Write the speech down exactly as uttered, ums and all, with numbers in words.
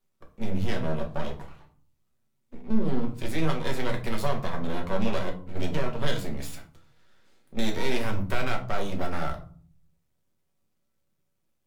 niin hienoilla paikoilla. Mm. Siis ihan esimerkkinä Santahamina, joka on mulle hyvin tuttu Helsingissä. Niin eihän tänä päivänä